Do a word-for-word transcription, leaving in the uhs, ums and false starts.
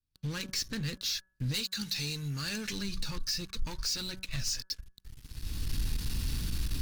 Like spinach, they contain mildly toxic oxalic acid.